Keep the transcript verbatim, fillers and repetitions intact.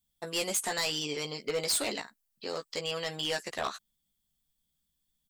también están ahí de, de Venezuela. Yo tenía una amiga que trabajaba